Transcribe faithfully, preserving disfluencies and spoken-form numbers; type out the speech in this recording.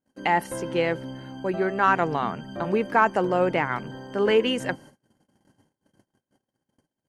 F's to give, well, you're not alone. And we've got the lowdown. The ladies of